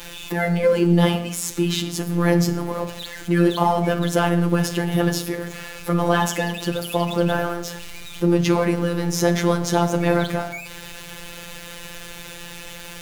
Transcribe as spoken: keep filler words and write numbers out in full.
There are nearly ninety species of wrens in the world. Nearly all of them reside in the Western Hemisphere, from Alaska to the Falkland Islands. The majority live in Central and South America.